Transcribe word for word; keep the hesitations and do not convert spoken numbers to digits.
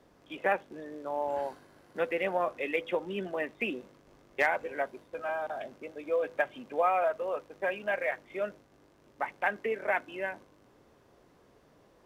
quizás no, no tenemos el hecho mismo en sí, ya, pero la persona, entiendo yo, está situada, todo. Entonces hay una reacción bastante rápida